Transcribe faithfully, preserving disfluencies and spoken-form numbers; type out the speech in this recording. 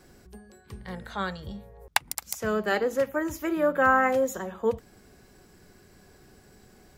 and Connie. So that is it for this video, guys. I hope